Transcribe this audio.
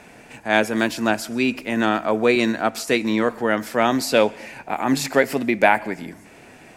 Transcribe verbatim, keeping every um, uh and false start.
as I mentioned last week, in a, away in upstate New York where I'm from. So uh, I'm just grateful to be back with you.